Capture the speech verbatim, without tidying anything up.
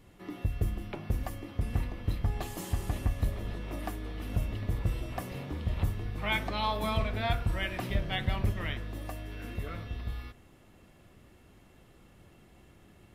Cracks all welded up, ready to get back on the green.